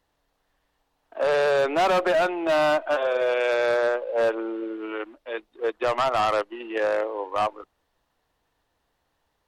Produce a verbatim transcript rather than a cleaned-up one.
نرى بأن الجامعة العربية وبعض